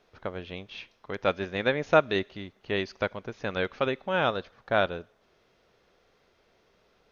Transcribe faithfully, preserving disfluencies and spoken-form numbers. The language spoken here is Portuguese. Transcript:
Ficava, gente, coitados, eles nem devem saber que, que é isso que tá acontecendo. Aí eu que falei com ela, tipo, cara,